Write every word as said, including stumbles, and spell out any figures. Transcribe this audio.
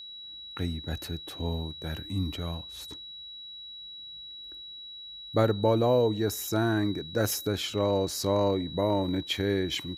غیبت تو در اینجاست. بر بالای سنگ دستش را سایبان چشم